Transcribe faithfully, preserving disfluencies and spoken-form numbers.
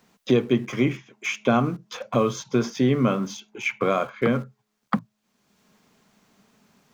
Der Begriff stammt aus der Seemannssprache.